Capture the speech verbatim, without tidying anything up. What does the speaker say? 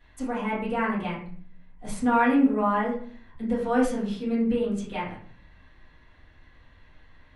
of her head began again, a snarling growl and the voice of a human being together.